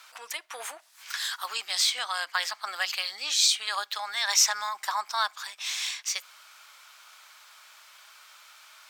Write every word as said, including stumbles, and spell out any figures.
compter pour vous ? Ah oui, bien sûr. Euh, par exemple, en Nouvelle-Calédonie, j'y suis retournée récemment, quarante ans après. C'est